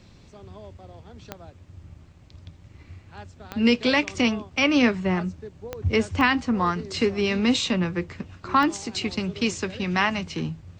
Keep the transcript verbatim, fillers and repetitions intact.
Neglecting any of them is tantamount to the omission of a constituting piece of humanity.